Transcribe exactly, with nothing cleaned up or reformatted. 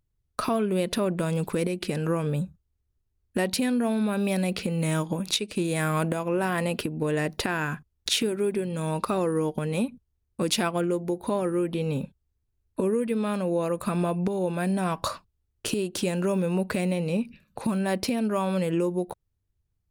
Kol lwette odonyo kwede i kin Romi. Latin romo ma mine ki nego ci ki yango dok lane ki bolo ata ci orudu nongo ka oruko ni, ochako lubo ko orudi ni. Orudi man owoto ka mabor manok ki kin Romi mukene ni kun latin romo ni lubo